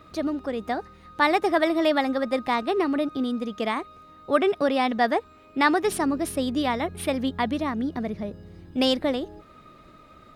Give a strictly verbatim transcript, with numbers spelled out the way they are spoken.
மாற்றமும் குறித்து பல தகவல்களை வழங்குவதற்காக நம்முடன் இணைந்திருக்கிறார் உடன் உரையாடுபவர் நமது சமூக செய்தியாளர் செல்வி அபிராமி அவர்கள். நேயர்களே,